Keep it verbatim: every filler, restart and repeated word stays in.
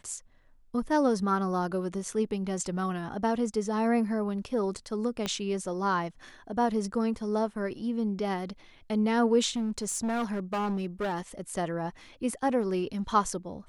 acts. Othello's monologue over the sleeping Desdemona, about his desiring her when killed to look as she is alive, about his going to love her even dead, and now wishing to smell her balmy breath, et cetera, is utterly impossible.